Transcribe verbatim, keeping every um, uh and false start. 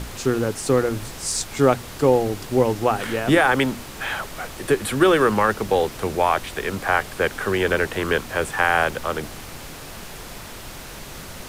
sort of that sort of struck gold worldwide, yeah? Yeah, I mean, it's really remarkable to watch the impact that Korean entertainment has had on a